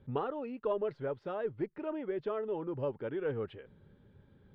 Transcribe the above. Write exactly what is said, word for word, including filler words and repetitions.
મારો e commerce વ્યવસાય વિક્રમી વેચાણનો અનુભવ કરી રહ્યો છે.